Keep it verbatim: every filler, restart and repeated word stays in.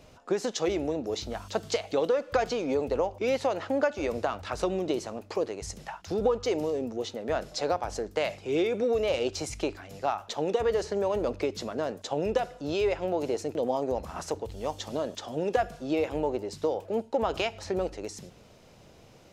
그래서 저희 임무는 무엇이냐? 첫째, 여덟 가지 유형대로 최소한 한 가지 유형당 다섯 문제 이상은 풀어야 되겠습니다. 두 번째 임무는 무엇이냐면 제가 봤을 때 대부분의 에이치에스케이 강의가 정답에 대한 설명은 명쾌했지만은 정답 이외의 항목에 대해서는 넘어간 경우가 많았었거든요. 저는 정답 이외의 항목에 대해서도 꼼꼼하게 설명드리겠습니다.